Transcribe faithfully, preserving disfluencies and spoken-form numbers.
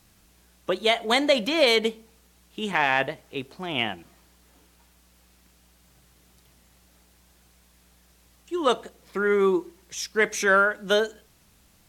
But yet when they did, he had a plan. If you look through Scripture, the